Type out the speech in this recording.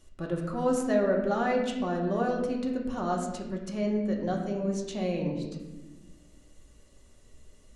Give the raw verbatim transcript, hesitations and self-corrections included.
But of course they were obliged by loyalty to the past to pretend that nothing was changed.